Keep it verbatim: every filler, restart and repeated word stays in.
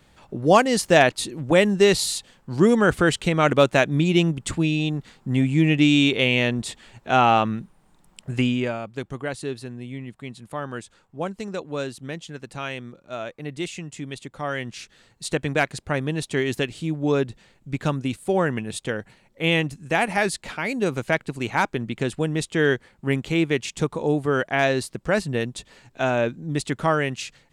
One is that when this rumor first came out about that meeting between New Unity and um, the uh, the Progressives and the Union of Greens and Farmers, one thing that was mentioned at the time, uh, in addition to Mister Karinch stepping back as Prime Minister, is that he would become the Foreign Minister. And that has kind of effectively happened, because when Mister Rinkevich took over as the president, uh, Mister Karinch